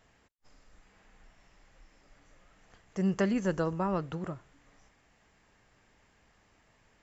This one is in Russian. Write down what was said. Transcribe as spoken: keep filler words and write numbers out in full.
ты натали задолбала дура